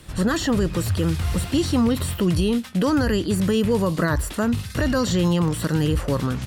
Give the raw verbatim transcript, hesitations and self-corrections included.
В нашем выпуске «Успехи мультстудии. Доноры из боевого братства. Продолжение мусорной реформы».